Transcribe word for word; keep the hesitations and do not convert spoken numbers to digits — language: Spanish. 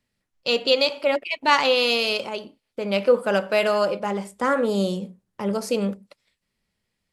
Eh, tiene, creo que va, eh, ay, tendría que buscarlo, pero eh, Balastami, algo sin.